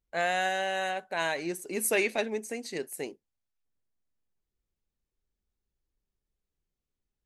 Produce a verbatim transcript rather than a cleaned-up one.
Ah, tá. Isso, isso aí faz muito sentido, sim.